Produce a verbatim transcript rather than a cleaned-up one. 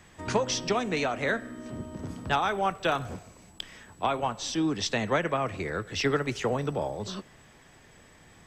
Folks, join me out here. Now, I want, um, I want Sue to stand right about here, because you're going to be throwing the balls.